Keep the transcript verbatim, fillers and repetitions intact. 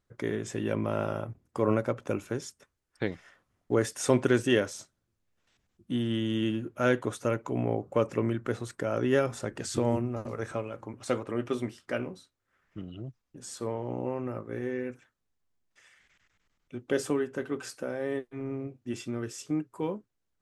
que se llama Corona Capital Fest. Sí. Pues son tres días y ha de costar como cuatro mil pesos cada día, o sea que son, a ver, déjame la com- o sea, cuatro mil pesos mexicanos, Ujú. que son, a ver, el peso ahorita creo que está en diecinueve punto cinco.